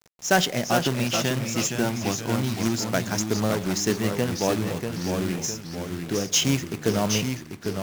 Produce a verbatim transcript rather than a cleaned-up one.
Such an Such automation an system was only used by customers with significant volume of deliveries to achieve economic